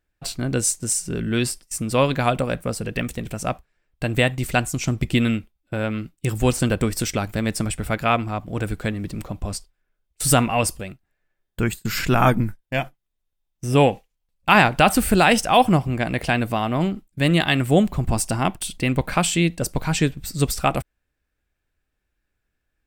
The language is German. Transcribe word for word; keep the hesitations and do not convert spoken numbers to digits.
ne, das, das löst diesen Säuregehalt auch etwas oder dämpft den etwas ab, dann werden die Pflanzen schon beginnen, ähm, ihre Wurzeln da durchzuschlagen, wenn wir zum Beispiel vergraben haben oder wir können ihn mit dem Kompost zusammen ausbringen. Durchzuschlagen. Ja. So. Ah ja, dazu vielleicht auch noch eine kleine Warnung. Wenn ihr einen Wurmkomposter habt, den Bokashi, das Bokashi-Substrat auf